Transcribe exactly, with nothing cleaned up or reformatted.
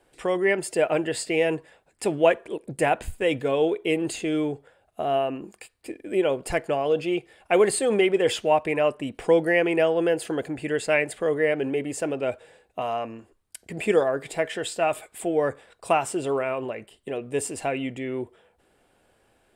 programs to understand to what depth they go into, um, you know, technology. I would assume maybe they're swapping out the programming elements from a computer science program and maybe some of the um, computer architecture stuff for classes around like, you know, this is how you do